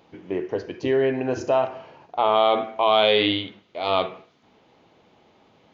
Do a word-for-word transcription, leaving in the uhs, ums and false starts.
be a Presbyterian minister. Um, I uh,